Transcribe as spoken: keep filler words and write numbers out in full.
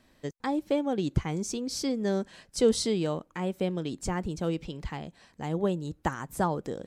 iFamily 谈心室呢，就是由 iFamily 家庭教育平台来为你打造的